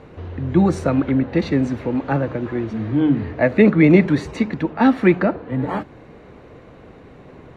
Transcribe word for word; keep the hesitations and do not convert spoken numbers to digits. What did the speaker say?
do some imitations from other countries. Mm-hmm. I think we need to stick to Africa and